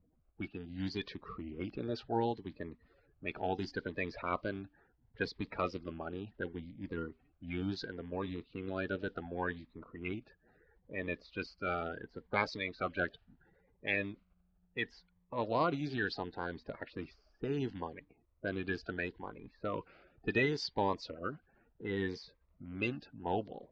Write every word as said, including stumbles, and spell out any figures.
we can use it to create in this world. We can make all these different things happen just because of the money that we either use, and the more you accumulate of it, the more you can create. And it's just, uh, it's a fascinating subject. And it's a lot easier sometimes to actually save money than it is to make money. So today's sponsor is Mint Mobile.